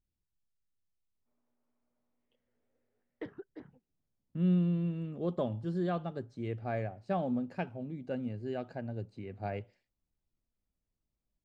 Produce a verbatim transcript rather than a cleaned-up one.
嗯，我懂，就是要那个节拍啦。像我们看红绿灯也是要看那个节拍。